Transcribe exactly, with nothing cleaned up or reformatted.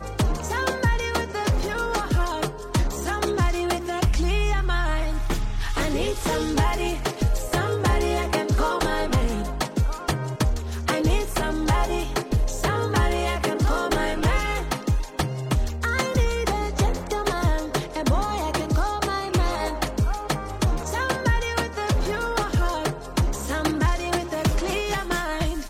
Somebody with a pure heart, somebody with a clear mind. I need somebody, somebody I can call my man. I need somebody, somebody I can call my man. I need a gentleman, a boy I can call my man. Somebody with a pure heart, somebody with a clear mind.